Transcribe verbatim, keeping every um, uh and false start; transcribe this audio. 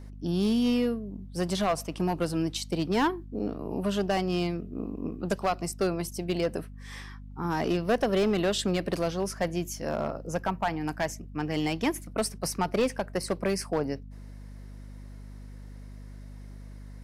И задержалась таким образом на четыре дня в ожидании адекватной стоимости билетов. И в это время Леша мне предложил сходить за компанию на кастинг в модельное агентство, просто посмотреть, как это все происходит.